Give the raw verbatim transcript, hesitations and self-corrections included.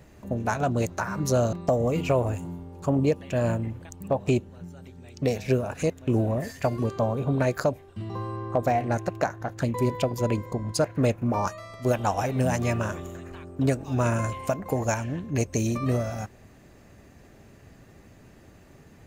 cũng đã là mười tám giờ tối rồi, không biết uh, có kịp để rửa hết lúa trong buổi tối hôm nay không. Có vẻ là tất cả các thành viên trong gia đình cũng rất mệt mỏi, vừa đói nữa anh em ạ. Nhưng mà vẫn cố gắng để tí nữa